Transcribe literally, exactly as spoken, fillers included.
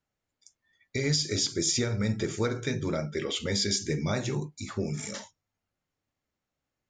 Es especialmente fuerte durante los meses de mayo y junio.